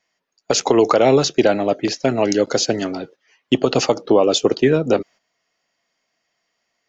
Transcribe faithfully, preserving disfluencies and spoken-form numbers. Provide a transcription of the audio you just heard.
Es col·locarà l'aspirant a la pista en el lloc assenyalat i pot efectuar la sortida de